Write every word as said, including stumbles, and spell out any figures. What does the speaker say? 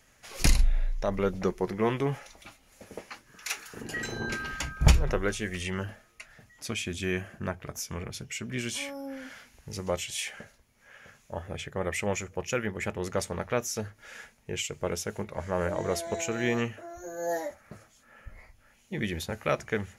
tablet do podglądu. Na tablecie widzimy, co się dzieje na klatce. Możemy sobie przybliżyć, zobaczyć. O, da się kamera przełączy w podczerwień, bo światło zgasło na klatce. Jeszcze parę sekund. O, mamy obraz podczerwieni. I widzimy sobie klatkę.